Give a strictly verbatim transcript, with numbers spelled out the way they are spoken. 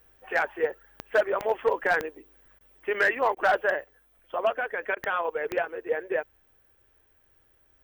ti ase se bi omo fro kan bi ti me yi on kra se so baka kaka kan o ba bi a me de ende